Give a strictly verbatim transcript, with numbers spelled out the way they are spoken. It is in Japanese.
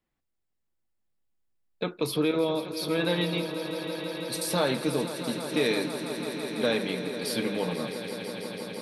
やっぱそれは、それなりに、さあ行くぞって言って、ダイビングってするものなんですよ。